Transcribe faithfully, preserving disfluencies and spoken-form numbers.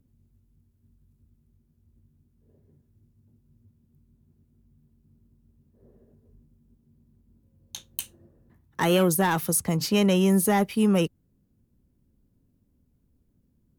A yau za a fuskanci yanayin zafi mai